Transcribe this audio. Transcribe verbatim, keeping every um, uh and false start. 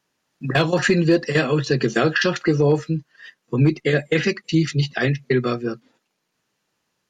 Daraufhin wird er aus der Gewerkschaft geworfen, womit er effektiv nicht einstellbar wird.